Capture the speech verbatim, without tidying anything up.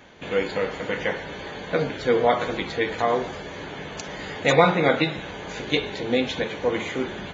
Sorry, sorry, temperature. Doesn't be too hot, doesn't be too cold. Now, one thing I did forget to mention that you probably should